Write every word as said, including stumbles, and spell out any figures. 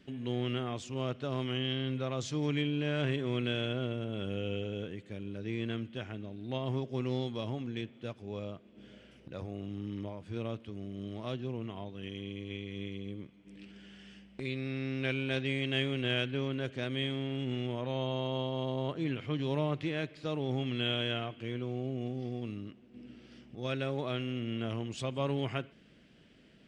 يغضون أصواتهم عند رسول الله أولئك الذين امتحن الله قلوبهم للتقوى لهم مغفرة وأجر عظيم. إن الذين ينادونك من وراء الحجرات أكثرهم لا يعقلون ولو أنهم صبروا حتى